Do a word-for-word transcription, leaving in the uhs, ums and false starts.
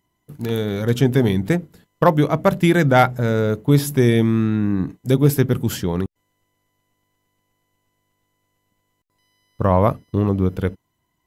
eh, recentemente, proprio a partire da, eh, queste, mh, da queste percussioni. Prova, uno, due, tre.